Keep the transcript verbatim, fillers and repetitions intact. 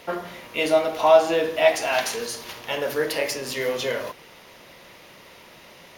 is on the positive x-axis and the vertex is zero, zero.